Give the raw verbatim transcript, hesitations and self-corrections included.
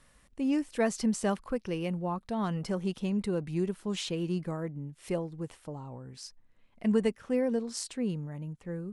The youth dressed himself quickly and walked on until he came to a beautiful shady garden filled with flowers, and with a clear little stream running through.